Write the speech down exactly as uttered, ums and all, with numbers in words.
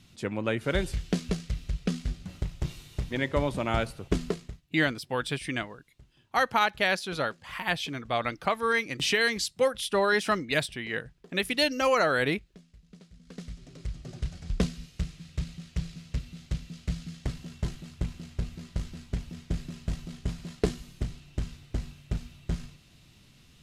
Echemos la diferencia. Miren cómo sonaba esto. Here on the Sports History Network, our podcasters are passionate about uncovering and sharing sports stories from yesteryear. And if you didn't know it already,